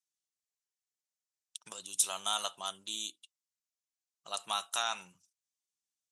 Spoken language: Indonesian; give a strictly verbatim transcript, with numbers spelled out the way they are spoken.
Baju, celana, alat mandi, alat makan.